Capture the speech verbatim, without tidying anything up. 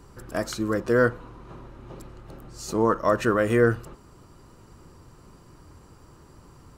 Actually right there. Sword, archer right here.